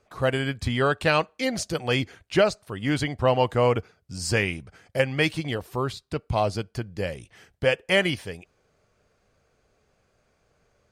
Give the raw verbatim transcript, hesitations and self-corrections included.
credited to your account instantly just for using promo code ZABE and making your first deposit today. Bet anything.